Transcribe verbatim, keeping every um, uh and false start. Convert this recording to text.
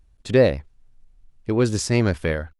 Today, it was the same affair.